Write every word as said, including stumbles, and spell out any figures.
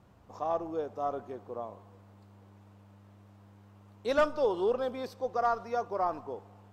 बुखार हुए तारक कुरान। इल्म तो हुजूर ने भी इसको करार दिया कुरान को।